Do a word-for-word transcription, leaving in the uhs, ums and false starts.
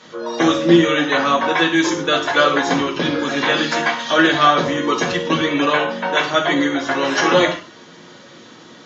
Because me already have that I do with that girl who's not in because in reality I only have you, but you keep proving me wrong that having you is wrong. So like